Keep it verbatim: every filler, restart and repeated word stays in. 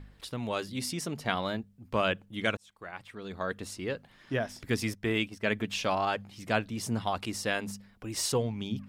them was you see some talent, but you got to scratch really hard to see it. Yes. Because he's big, he's got a good shot, he's got a decent hockey sense, but he's so meek.